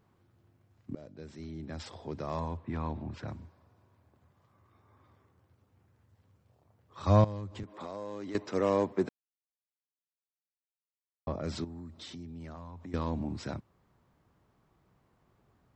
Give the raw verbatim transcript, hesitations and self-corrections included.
بعد از این از خدا بیاموزم. خاک پای تو را بدم از او کیمیا بیاموزم.